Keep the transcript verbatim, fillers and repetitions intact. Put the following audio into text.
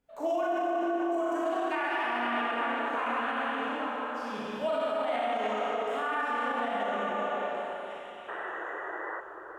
คุณคุณจะต้องการทำอะไรฉีดพ่นแปลงเลยฆ่าเชื้อแปลงเลย